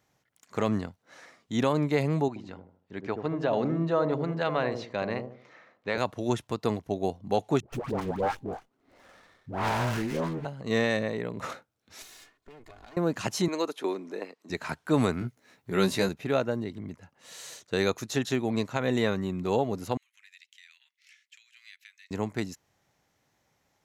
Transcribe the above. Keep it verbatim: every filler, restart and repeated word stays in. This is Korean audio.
그럼요. 이런 게 행복이죠. 이렇게 혼자 온전히 혼자만의 시간에 내가 보고 싶었던 거 보고 먹고 싶었던 거 먹고 아, 이런 예, 이런 거. 그러니까 아니면 같이 있는 것도 좋은데 이제 가끔은 이런 시간도 필요하다는 얘기입니다. 저희가 구칠칠공님 카멜리아님도 모두 선물 보내드릴게요. 조우종의 에프엠 홈페이지